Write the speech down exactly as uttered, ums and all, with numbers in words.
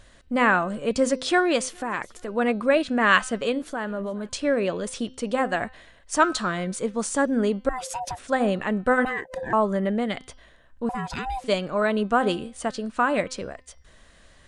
Now, it is a curious fact that when a great mass of inflammable material is heaped together, sometimes it will suddenly burst into flame and burn up all in a minute, without anything or anybody setting fire to it.